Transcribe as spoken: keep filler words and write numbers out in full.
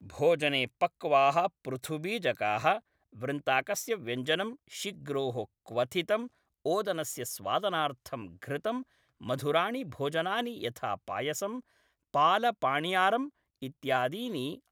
भोजने पक्वाः पृथुबीजकाः, वृन्ताकस्य व्यञ्जनं, शिग्रोः क्वथितम्, ओदनस्य स्वादनार्थं घृतं, मधुराणि भोजनानि यथा पायसं, पालपाणियारम् इत्यादीनि